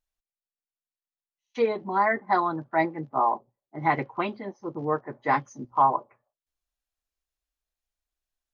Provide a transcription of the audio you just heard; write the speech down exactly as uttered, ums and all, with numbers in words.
She admired Helena Frankenthal and had acquaintance with the work of Jackson Pollock.